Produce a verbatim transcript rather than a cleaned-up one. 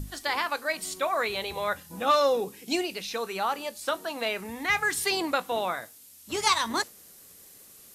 just to have a great story anymore. No, you need to show the audience something they've never seen before. You got a monkey.